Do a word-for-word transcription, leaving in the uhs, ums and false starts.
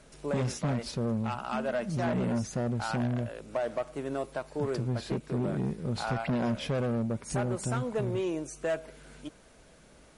It's not so sad song. By Bhaktivinoda Thakur in particular. Uh, Sadhu Sangha means that